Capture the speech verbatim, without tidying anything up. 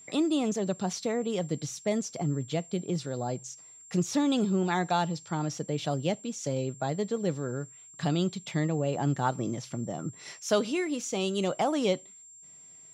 Indians are the posterity of the dispensed and rejected Israelites, concerning whom our God has promised that they shall yet be saved by the deliverer coming to turn away ungodliness from them. So here he's saying, you know, Eliot